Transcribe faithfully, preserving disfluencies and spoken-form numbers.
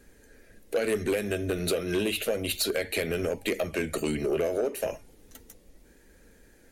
Bei dem blendenden Sonnenlicht war nicht zu erkennen, ob die Ampel grün oder rot war.